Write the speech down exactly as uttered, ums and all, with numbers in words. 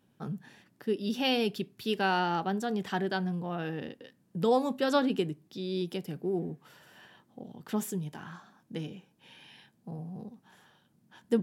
그 이해의 깊이가 완전히 다르다는 걸 너무 뼈저리게 느끼게 되고 어, 그렇습니다. 네. 어, 근데